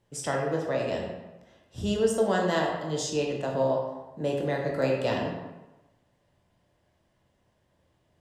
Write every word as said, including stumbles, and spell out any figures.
We started with Reagan. He was the one that initiated the whole Make America Great Again.